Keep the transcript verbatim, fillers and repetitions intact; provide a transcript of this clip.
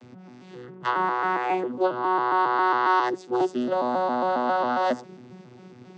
I once was lost.